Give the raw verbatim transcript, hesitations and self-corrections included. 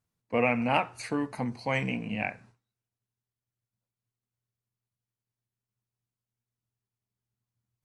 But I'm not through complaining yet.